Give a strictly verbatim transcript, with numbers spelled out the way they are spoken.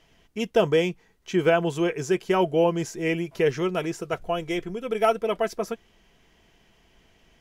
E também tivemos o Ezequiel Gomes, ele que é jornalista da CoinGap. Muito obrigado pela participação.